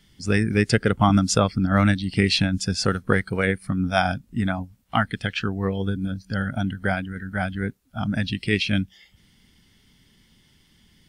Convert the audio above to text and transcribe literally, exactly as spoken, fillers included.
They they took it upon themselves in their own education to sort of break away from that, you know, architecture world in the, their undergraduate or graduate um, education.